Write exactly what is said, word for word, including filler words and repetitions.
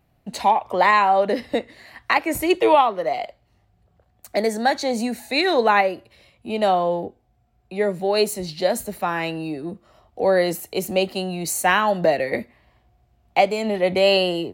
talk loud. I can see through all of that. And as much as you feel like, you know, your voice is justifying you or is, is making you sound better, at the end of the day,